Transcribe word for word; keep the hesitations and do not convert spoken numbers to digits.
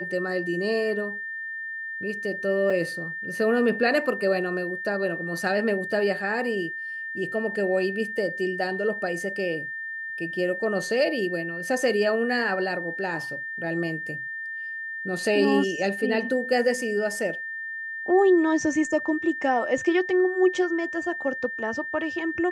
el tema del dinero, ¿viste? Todo eso. Ese es uno de mis planes porque, bueno, me gusta, bueno, como sabes, me gusta viajar y, y es como que voy, ¿viste? Tildando los países que, que quiero conocer y, bueno, esa sería una a largo plazo, realmente. No sé, No y al final sé. tú, ¿qué has decidido hacer? Uy, no, eso sí está complicado. Es que yo tengo muchas metas a corto plazo, por ejemplo,